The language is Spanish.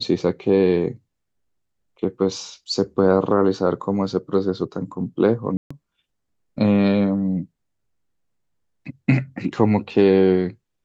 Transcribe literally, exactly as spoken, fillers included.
precisa que, que pues se pueda realizar como ese proceso tan complejo, ¿no? Em, Como que